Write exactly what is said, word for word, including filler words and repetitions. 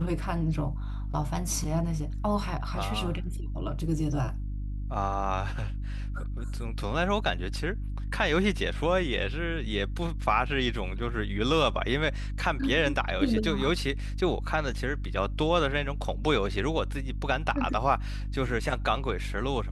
会看那种老番茄啊那些。哦，还还确实有点啊早了这个阶段。啊，总总的来说，我感觉其实看游戏解说也是也不乏是一种就是娱乐吧，因为看别人打游戏，就尤其就我看的其实比较多的是那种恐怖游戏，如果自己不敢打的话，就是像《港鬼实录》什